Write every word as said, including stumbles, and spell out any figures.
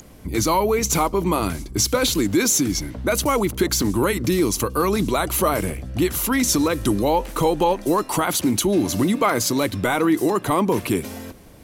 is always top of mind, especially this season. That's why we've picked some great deals for early Black Friday. Get free select DeWalt, Cobalt, or Craftsman tools when you buy a select battery or combo kit.